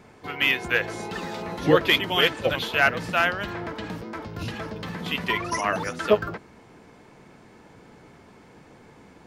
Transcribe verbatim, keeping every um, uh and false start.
for me is this. Working with a Shadow Siren, she, she digs Mario so